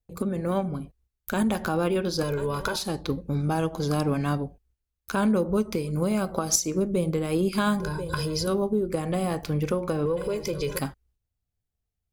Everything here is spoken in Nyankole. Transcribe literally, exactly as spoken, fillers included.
ikumi n'omwe kandi akaba ari oruzaaro rwa kashatu omu barikuzaarwa nabo. Kandi Obote niwe yakwasibwe ebendera y'ihanga aha izooba obu Uganda yatungire obugabe bw'okwetegyeka